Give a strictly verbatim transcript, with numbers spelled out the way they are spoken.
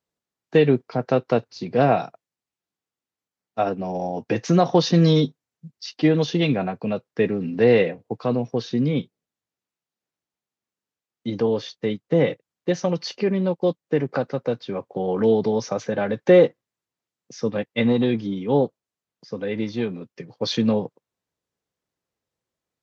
てる方たちが、あの、別な星に地球の資源がなくなってるんで、他の星に移動していて、で、その地球に残ってる方たちはこう労働させられて、そのエネルギーを、そのエリジウムっていう星の